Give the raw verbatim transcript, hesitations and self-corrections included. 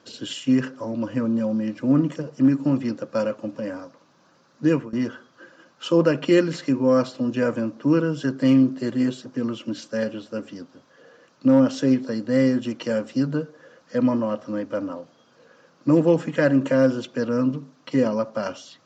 assistir a uma reunião mediúnica e me convida para acompanhá-lo. Devo ir? Sou daqueles que gostam de aventuras e tenho interesse pelos mistérios da vida. Não aceito a ideia de que a vida é monótona e banal. Não vou ficar em casa esperando que ela passe.